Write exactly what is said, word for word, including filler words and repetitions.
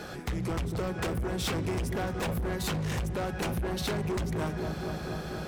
We can start afresh again, start afresh, start afresh again, start.